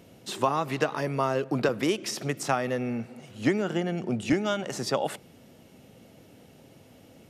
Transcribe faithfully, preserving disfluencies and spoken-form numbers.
Es war wieder einmal unterwegs mit seinen Jüngerinnen und Jüngern. Es ist ja oft